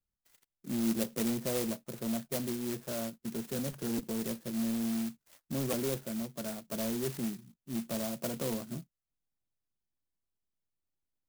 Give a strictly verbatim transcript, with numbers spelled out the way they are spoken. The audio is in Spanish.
y la experiencia de las personas que han vivido esas situaciones creo que podría ser muy muy valiosa, ¿no? Para, para ellos y, y para, para todos, ¿no?